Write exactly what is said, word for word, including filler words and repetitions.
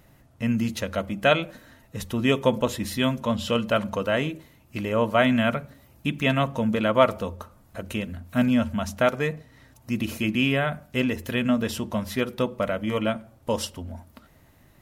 En dicha capital estudió composición con Zoltán Kodály y Leo Weiner y piano con Béla Bartók, a quien, años más tarde, dirigiría el estreno de su concierto para viola póstumo.